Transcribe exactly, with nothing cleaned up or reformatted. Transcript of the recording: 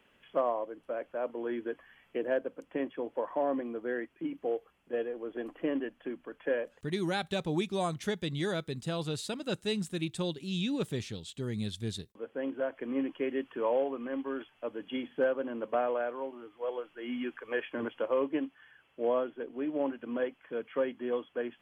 solve. In fact, I believe that it had the potential for harming the very people that it was intended to protect. Perdue wrapped up a week-long trip in Europe and tells us some of the things that he told E U officials during his visit. The things I communicated to all the members of the G seven and the bilaterals, as well as the E U Commissioner, Mister Hogan, was that we wanted to make uh, trade deals based